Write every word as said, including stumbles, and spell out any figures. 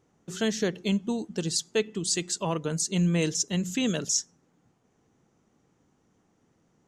Differentiate into the respective sex organs in males and females.